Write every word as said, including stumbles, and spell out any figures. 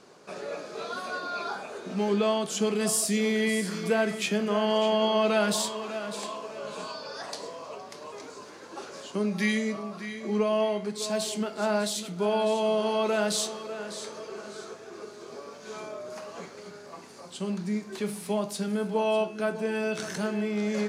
مولا چو رسید در کنارش، چون دید او را به چشم اشک بارش، چون دید که فاطمه با قد خمیر